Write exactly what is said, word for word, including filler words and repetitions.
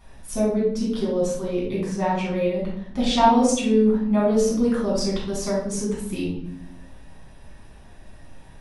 so ridiculously exaggerated, the shallows drew noticeably closer to the surface of the sea.